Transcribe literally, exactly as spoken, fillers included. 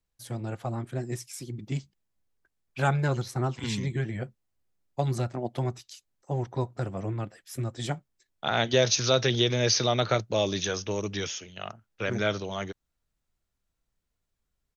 animasyonları falan filan eskisi gibi değil. RAM'li alırsan al işini Hmm. görüyor. Onun zaten otomatik overclockları var. Onları da hepsini atacağım. Ha, gerçi zaten yeni nesil anakart bağlayacağız. Doğru diyorsun ya. Evet. RAM'ler de ona göre.